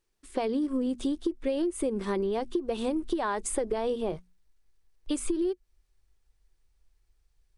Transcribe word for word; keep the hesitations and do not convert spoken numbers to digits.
फैली हुई थी कि प्रेम सिंघानिया की बहन की आज सगाई है, इसीलिए